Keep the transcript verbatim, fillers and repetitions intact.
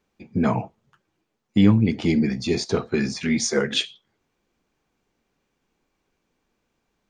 No, he only gave me the gist of his research.